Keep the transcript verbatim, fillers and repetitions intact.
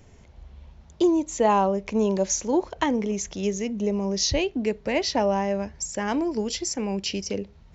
инициалы книга вслух английский язык для малышей г п шалаева самый лучший самоучитель